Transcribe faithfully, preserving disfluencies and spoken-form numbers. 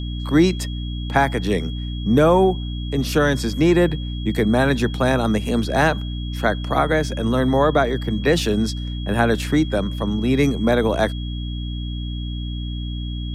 Greet packaging. No insurance is needed. You can manage your plan on the Hims app, track progress, and learn more about your conditions and how to treat them from leading medical experts.